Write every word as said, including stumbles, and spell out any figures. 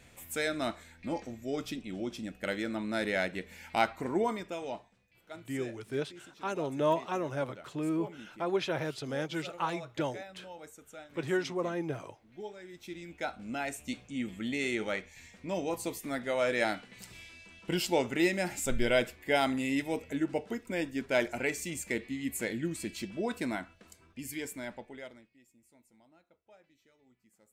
сцену, но в очень и очень откровенном наряде. А кроме того, deal with this? I don't know. I don't have a clue. I wish I had some answers. I don't. But here's what I know. Голая вечеринка Насти Ивлеевой. Ну вот, собственно говоря, пришло время собирать камни. И вот любопытная деталь. Российская певица Люся Чеботина, известная популярной песней «Солнце Монако», пообещала уйти со